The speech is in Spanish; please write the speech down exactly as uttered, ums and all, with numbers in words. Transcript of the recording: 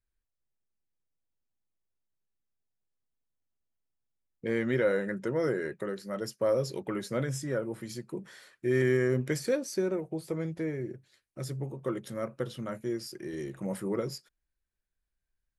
Eh, mira, en el tema de coleccionar espadas o coleccionar en sí algo físico, eh, empecé a hacer justamente hace poco coleccionar personajes eh, como figuras.